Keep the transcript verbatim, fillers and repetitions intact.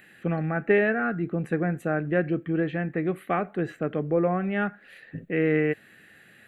Sono a Matera, di conseguenza il viaggio più recente che ho fatto è stato a Bologna e